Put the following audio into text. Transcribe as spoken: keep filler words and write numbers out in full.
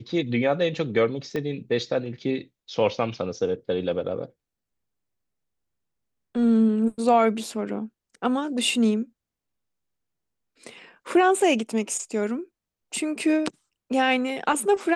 Peki, dünyada en çok görmek istediğin beş tane ülkeyi sorsam sana sebepleriyle beraber. Hmm, zor bir soru. Ama düşüneyim. Fransa'ya gitmek istiyorum. Çünkü yani aslında